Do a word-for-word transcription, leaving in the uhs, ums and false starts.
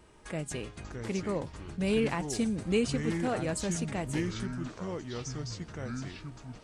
까지. 그리고 매일 아침 네 시부터 여섯 시까지. 네 시부터 여섯 시까지.